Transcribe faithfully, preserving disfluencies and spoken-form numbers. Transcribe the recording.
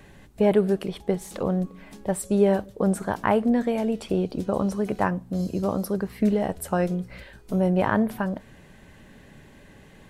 wer du wirklich bist und dass wir unsere eigene Realität über unsere Gedanken, über unsere Gefühle erzeugen. Und wenn wir anfangen,